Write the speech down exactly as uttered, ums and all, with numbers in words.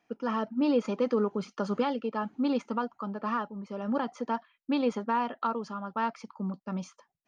Jutt läheb, milliseid edulugusid tasub jälgida, milliste valdkondade hääbumise üle muretseda, millised väärarusaamad vajaksid kummutamist.